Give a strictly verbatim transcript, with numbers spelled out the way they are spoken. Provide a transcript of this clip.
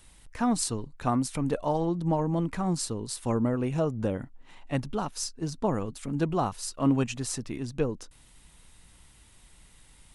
Council comes from the old Mormon councils formerly held there, and Bluffs is borrowed from the bluffs on which the city is built.